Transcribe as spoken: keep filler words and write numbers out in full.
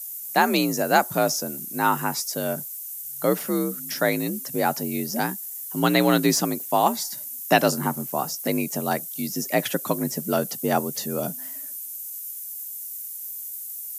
that means that that person now has to go through training to be able to use that. And when they want to do something fast, that doesn't happen fast. They need to like use this extra cognitive load to be able to uh,